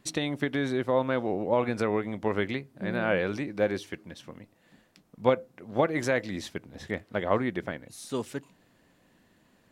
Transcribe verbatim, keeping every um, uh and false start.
staying fit is if all my organs are working perfectly mm. and are healthy, that is fitness for me. But what exactly is fitness? Okay? Like, how do you define it? So fit.